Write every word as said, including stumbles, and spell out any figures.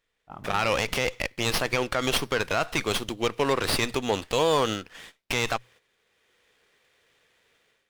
Vamos. Claro, es que eh, piensa que es un cambio súper drástico, eso tu cuerpo lo resiente un montón, que